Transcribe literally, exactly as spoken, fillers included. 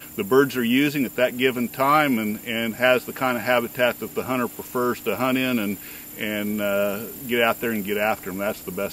the birds are using at that given time, and, and has the kind of habitat that the hunter prefers to hunt in and, and uh, get out there and get after them. That's the best